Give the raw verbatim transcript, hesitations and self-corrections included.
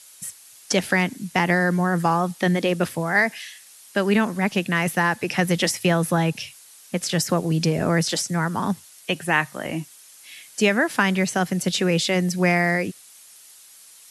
different, better, more evolved than the day before. But we don't recognize that because it just feels like it's just what we do or it's just normal. Exactly. Do you ever find yourself in situations where